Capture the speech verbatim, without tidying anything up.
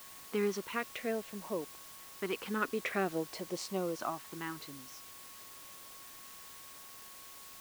There is a packed trail from Hope, but it cannot be traveled till the snow is off the mountains.